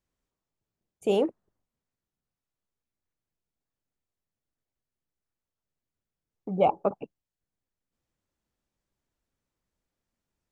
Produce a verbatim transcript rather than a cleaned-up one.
Sí, ya, ok.